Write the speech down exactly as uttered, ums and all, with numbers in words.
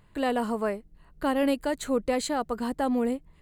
आपल्याला हवंय, कारण एका छोट्याशा अपघातामुळे